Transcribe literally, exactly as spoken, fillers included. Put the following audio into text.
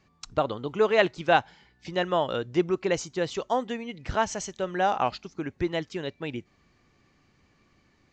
Pardon, donc le Real qui va finalement euh, débloquer la situation en deux minutes grâce à cet homme-là. Alors je trouve que le penalty, honnêtement, il est